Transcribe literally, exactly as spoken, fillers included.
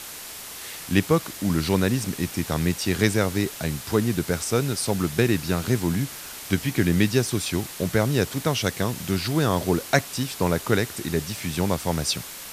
L'époque où le journalisme était un métier réservé à une poignée de personnes semble bel et bien révolue depuis que les médias sociaux ont permis à tout un chacun de jouer un rôle actif dans la collecte et la diffusion d'informations.